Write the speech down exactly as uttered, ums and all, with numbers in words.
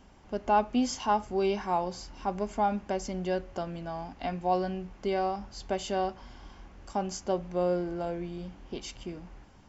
Pertapis Halfway House HarbourFront Passenger Terminal and Volunteer Special Constabulary H Q